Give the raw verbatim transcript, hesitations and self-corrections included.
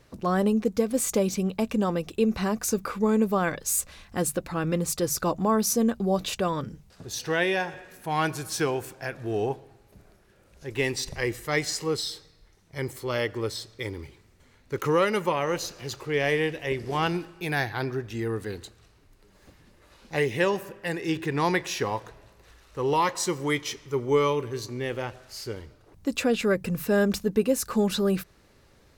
outlining the devastating economic impacts of coronavirus as the Prime Minister Scott Morrison watched on. Australia finds itself at war against a faceless and flagless enemy. The coronavirus has created a one in a hundred year event, a health and economic shock, the likes of which the world has never seen. The Treasurer confirmed the biggest quarterly